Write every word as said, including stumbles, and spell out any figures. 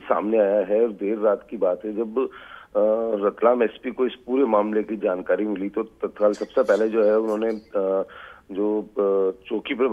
सामने आया है और देर रात की बात है जब रतलाम एसपी को इस पूरे मामले की जानकारी मिली तो तत्काल सबसे पहले जो है उन्होंने जो चौकी पर